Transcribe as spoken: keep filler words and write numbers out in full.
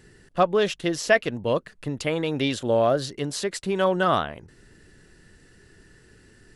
published his second book containing these laws in sixteen oh nine.